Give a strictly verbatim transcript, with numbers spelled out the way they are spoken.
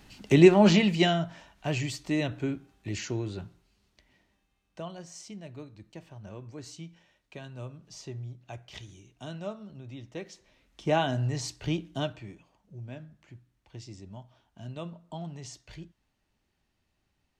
Et l'Évangile vient ajuster un peu les choses. Dans la synagogue de Capharnaüm, voici qu'un homme s'est mis à crier. Un homme, nous dit le texte, qui a un esprit impur, ou même plus précisément, un homme en esprit.